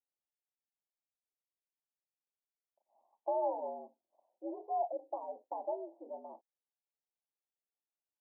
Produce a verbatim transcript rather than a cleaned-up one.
哦，你是说诶摆摆在一起的吗？